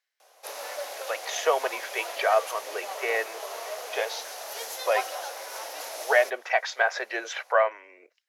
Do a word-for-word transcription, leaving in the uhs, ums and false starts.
like so many fake jobs on LinkedIn, just like random text messages from